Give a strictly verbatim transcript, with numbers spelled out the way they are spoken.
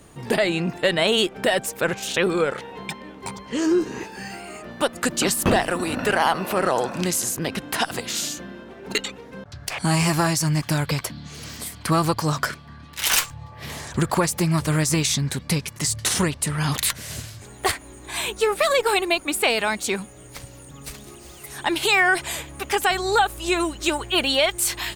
Day into night, that's for sure. But could you spare a wee dram for old Missus McTavish? I have eyes on the target. Twelve o'clock. Requesting authorization to take this traitor out. You're really going to make me say it, aren't you? I'm here because I love you, you idiot!